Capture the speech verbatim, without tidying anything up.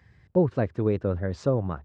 Both like to wait on her so much.